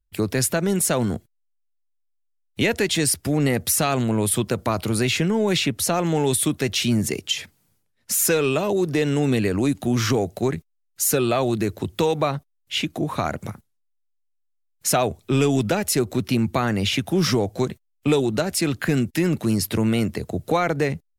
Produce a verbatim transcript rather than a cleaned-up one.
Vechiul Testament sau nu? Iată ce spune Psalmul o sută patruzeci și nouă și Psalmul o sută cincizeci. Să laude numele Lui cu jocuri, să laude cu toba și cu harpa. Sau lăudați-l cu timpane și cu jocuri, lăudați-l cântând cu instrumente, cu coarde,